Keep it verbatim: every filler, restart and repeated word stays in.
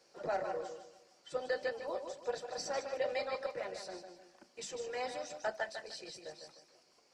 per-los. Són detinguts per expressar lliurement el que pensen i sotmesos a atacs feixistes.